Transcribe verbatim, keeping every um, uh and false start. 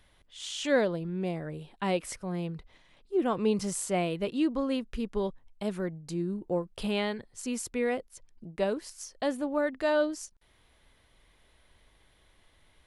"Surely, Mary," I exclaimed, "you don't mean to say that you believe people ever do or can see spirits, ghosts, as the word goes?"